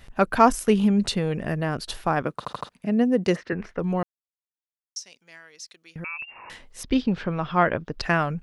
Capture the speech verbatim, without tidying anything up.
A costly hymn tune announced five o'clock, and in the distance the mournful Saint Mary's could be heard, speaking from the heart of the town.